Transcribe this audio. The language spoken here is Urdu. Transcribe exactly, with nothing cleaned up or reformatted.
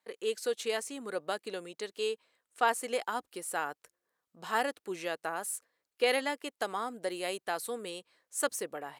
ایک سو چھیاسی مربع کلومیٹر کے فاصل آب کے ساتھ، بھارتپوژا طاس کیرالہ کے تمام دریائی طاسوں میں سب سے بڑا ہے۔